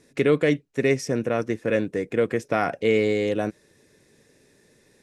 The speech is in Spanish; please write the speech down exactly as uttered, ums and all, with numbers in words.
Creo que hay tres entradas diferentes. Creo que está eh, la